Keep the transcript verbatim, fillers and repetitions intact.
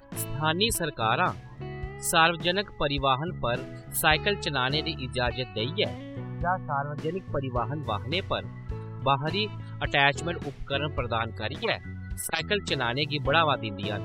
स्थानीय सरकारां सार्वजनिक परिवहन पर साइकिल चलाने दी इजाजत देइयै जां सार्वजनिक परिवहन वाहनें पर बाहरी अटैचमेंट उपकरण प्रदान करियै साइकिल चलाने गी बढ़ावा दिंदियां न।